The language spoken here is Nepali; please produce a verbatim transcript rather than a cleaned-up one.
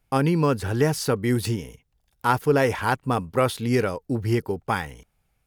अनि म झल्यास्स बिउझिएँ, आफूलाई हातमा ब्रस लिएर उभिएको पाएँ।